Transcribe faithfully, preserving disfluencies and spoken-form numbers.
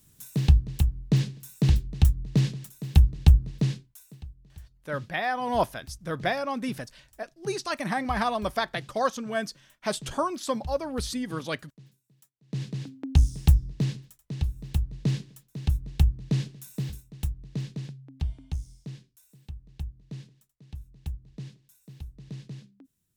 They're bad on offense. They're bad on defense. At least I can hang my hat on the fact that Carson Wentz has turned some other receivers like...